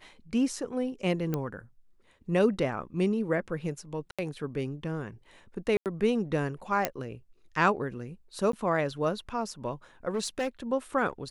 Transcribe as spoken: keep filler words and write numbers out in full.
decently and in order. No doubt many reprehensible things were being done, but they were being done quietly. Outwardly, so far as was possible, a respectable front was